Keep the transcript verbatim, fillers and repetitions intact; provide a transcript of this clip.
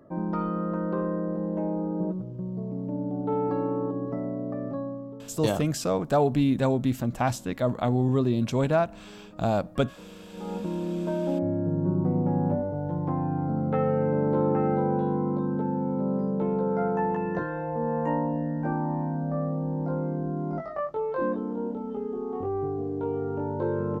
Still yeah. think so. That will be that will be fantastic. I, I will really enjoy that. Uh, but